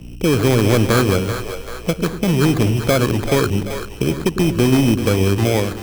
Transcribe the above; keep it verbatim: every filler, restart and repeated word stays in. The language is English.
There was only one burglar, but for some reason he thought it important that it could be believed there were more.